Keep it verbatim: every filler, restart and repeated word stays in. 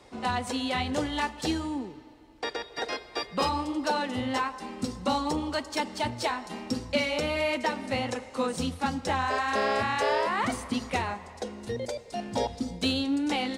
Dasi ai nulla più. Bongo la, bongo cia cia cia, è davvero così fantastica. Dimmelo